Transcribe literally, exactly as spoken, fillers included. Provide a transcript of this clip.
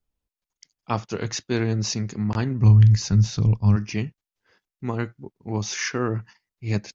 After experiencing a mind-blowing sensual orgy, Mark was sure he had